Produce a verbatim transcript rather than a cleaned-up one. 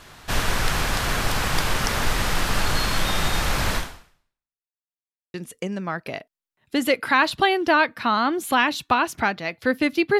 in the market. Visit crashplan.com slash boss project for fifty percent